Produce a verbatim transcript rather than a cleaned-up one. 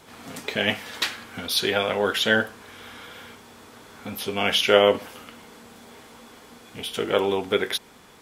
Okay, let's see how that works there. That's a nice job. You still got a little bit of